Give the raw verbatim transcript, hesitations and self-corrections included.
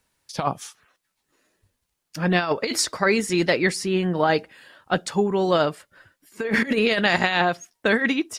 It's tough. I know. It's crazy that you're seeing like a total of thirty and a half, thirty-two